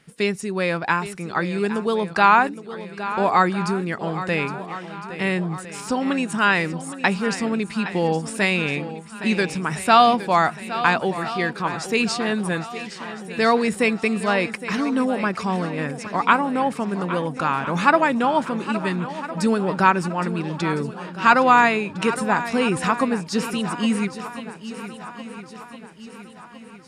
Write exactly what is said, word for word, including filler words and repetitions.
fancy way of asking, are you in the will of God or are you doing your own thing? And so many times I hear so many people saying, either to myself or I overhear conversations, and they're always saying things like, I don't know what my calling is, or I don't know if I'm in the will of God, or how do I know if I'm even doing what God has wanted me to do? How do I get to that place? How come it just seems easy?